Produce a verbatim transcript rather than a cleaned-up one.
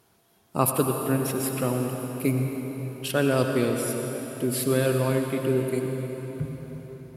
After the prince is crowned king, Shyla appears to swear loyalty to the king.